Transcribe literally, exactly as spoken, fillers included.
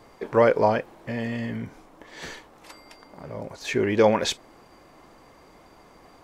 bright light. Um, I don't sure you don't want to